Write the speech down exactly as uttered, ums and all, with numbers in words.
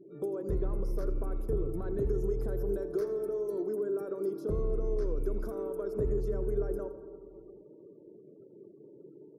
Boy, nigga, I'm a certified killer. My niggas, we came from that gutter. We relied on each other. Them Converse niggas, yeah, we like no.